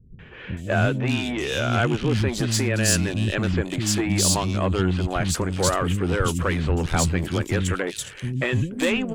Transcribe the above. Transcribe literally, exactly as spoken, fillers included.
Uh, the uh, I was listening to C N N and M S N B C, among others, in the last twenty-four hours for their appraisal of how things went yesterday, and they